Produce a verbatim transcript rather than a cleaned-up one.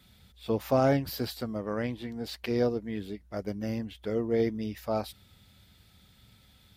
Solfaing system of arranging the scale of music by the names do, re, mi, fa, sol.